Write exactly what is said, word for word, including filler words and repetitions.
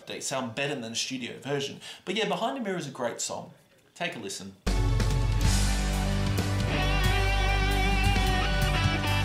They sound better than a studio version. But yeah, Behind a Mirror is a great song. Take a listen.